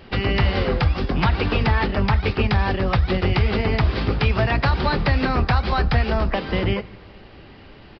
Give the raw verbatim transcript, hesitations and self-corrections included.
மட்டிக்கினாரு மட்டிக்கினாரு ஒருத்தரு இவரை காப்பாத்தணும் காப்பாத்தணும் கத்தரு